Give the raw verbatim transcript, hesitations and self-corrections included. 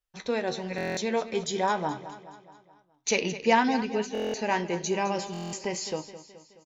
Alto, era su un grattacielo e girava. Cioè, il piano di questo ristorante girava su se stesso.